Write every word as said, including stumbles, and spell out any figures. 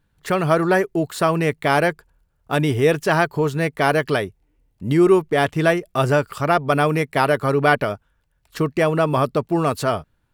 क्षणहरूलाई उक्साउने कारक अनि हेरचाह खोज्ने कारकलाई न्युरोप्याथीलाई अझ खराब बनाउने कारकहरूबाट छुट्याउन महत्त्वपूर्ण छ।